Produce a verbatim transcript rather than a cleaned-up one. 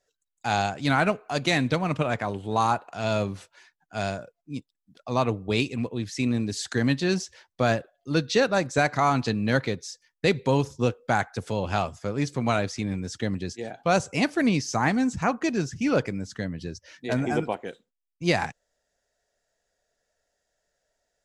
uh, you know, I don't, again, don't want to put like a lot of, uh, a lot of weight in what we've seen in the scrimmages, but legit, like Zach Collins and Nurkic, they both look back to full health, at least from what I've seen in the scrimmages. Yeah. Plus, Anthony Simons, how good does he look in the scrimmages? Yeah, and, he's and, a bucket. Yeah.